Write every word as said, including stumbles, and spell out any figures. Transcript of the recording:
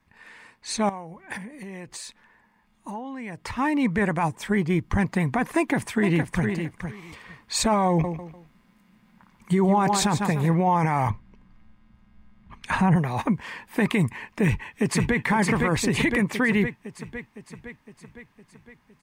So it's only a tiny bit about three D printing, but think of three D think of printing. three D printing. So you, you want, want something, something, you want a, I don't know, I'm thinking that it's a big controversy. You can three D. It's a big, it's a big, it's a big, it's a big, it's a big,